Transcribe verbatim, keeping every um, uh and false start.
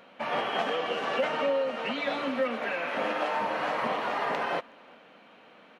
Will the circle be unbroken?